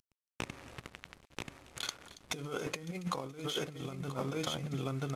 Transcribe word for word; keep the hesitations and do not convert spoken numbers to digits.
They were attending college in London. College in London.